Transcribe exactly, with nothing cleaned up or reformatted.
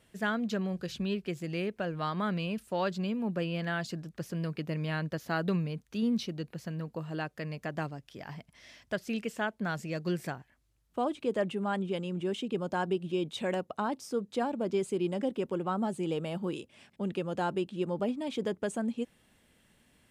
निज़ाम जम्मू कश्मीर के ज़िले पुलवामा में फ़ौज ने मुबैना शिद्दत पसंदों के दरमियान तसादुम में तीन शिद्दत पसंदों को हलाक करने का दावा किया है। तफसील के साथ नाज़िया गुलजार। फ़ौज के तर्जुमान यनीम जोशी के मुताबिक ये झड़प आज सुबह चार बजे श्रीनगर के पुलवामा ज़िले में हुई। उनके मुताबिक ये मुबैना शिद्दत पसंद